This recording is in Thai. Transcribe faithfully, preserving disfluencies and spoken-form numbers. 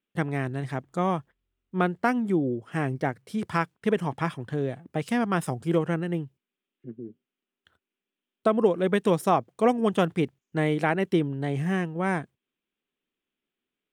ทำงานนั้นครับก็มันตั้งอยู่ห่างจากที่พักที่เป็นหอพักของเธออะไปแค่ประมาณสองกิโลเท่านั้นเองอือฮึตำรวจเลยไปตรวจสอบกล้องวงจรปิดในร้านไอติมในห้างว่า